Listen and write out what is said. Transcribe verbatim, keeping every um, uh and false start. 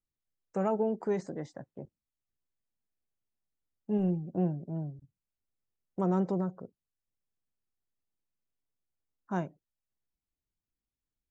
ドラゴンクエストでしたっけ？うん、うん、うん。まあ、なんとなく。はい。